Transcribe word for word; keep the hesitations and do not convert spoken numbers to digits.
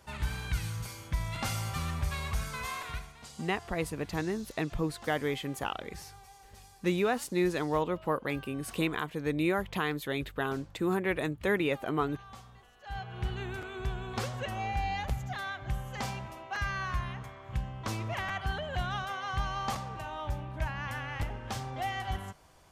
Net price of attendance and post-graduation salaries. The U S News and World Report rankings came after the New York Times ranked Brown two hundred thirtieth among